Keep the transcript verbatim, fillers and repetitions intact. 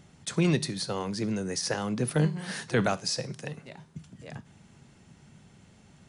between the two songs, even though they sound different, mm-hmm. they're about the same thing. Yeah, yeah.